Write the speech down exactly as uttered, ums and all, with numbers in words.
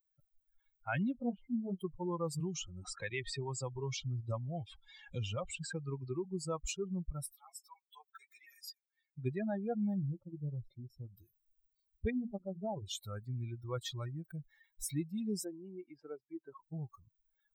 Они прошли между полуразрушенных, скорее всего заброшенных домов, сжавшихся друг к другу за обширным пространством топкой грязи, где, наверное, некогда росли сады. Пенни показалось, что один или два человека следили за ними из разбитых окон.